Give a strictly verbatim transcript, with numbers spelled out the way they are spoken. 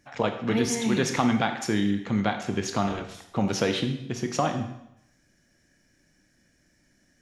Like we're just we're just coming back to coming back to this kind of conversation. It's exciting.